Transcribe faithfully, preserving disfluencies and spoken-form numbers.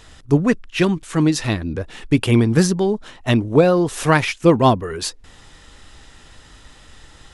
The whip jumped from his hand, became invisible, and well thrashed the robbers.